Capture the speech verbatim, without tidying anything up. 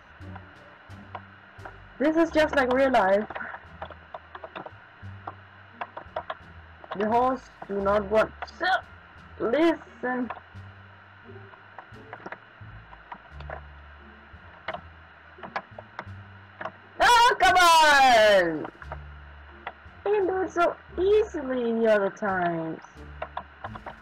This is just like real life. The horse do not want to listen. Oh, come on! You can do it so easily the other times.